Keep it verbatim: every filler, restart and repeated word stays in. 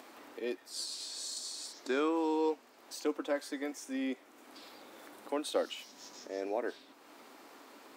It's still still protects against the cornstarch and water.